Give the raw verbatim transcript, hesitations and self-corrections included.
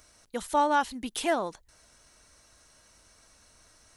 You'll fall off and be killed.